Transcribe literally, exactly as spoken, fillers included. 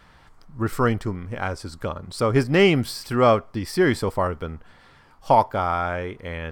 referring to him as his gun. So his names throughout the series so far have been Hawkeye and